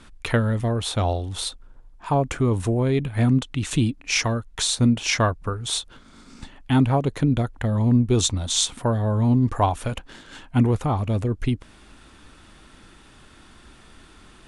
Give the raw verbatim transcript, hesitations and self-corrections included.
care of ourselves, how to avoid and defeat sharks and sharpers, and how to conduct our own business for our own profit and without other people.